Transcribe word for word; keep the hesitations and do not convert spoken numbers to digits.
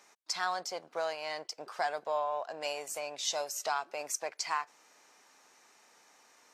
talented, brilliant, incredible, amazing, show-stopping, spectacular.